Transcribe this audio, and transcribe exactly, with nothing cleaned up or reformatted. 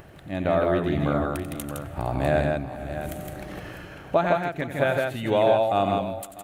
and our Redeemer. Amen. Well, I have to confess to you all, um,